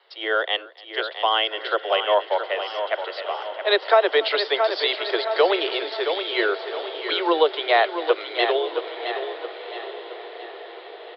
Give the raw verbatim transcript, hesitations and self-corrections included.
year, and just fine in triple A Norfolk has kept his spot. And it's kind of interesting to see because going into the year, we were looking at the middle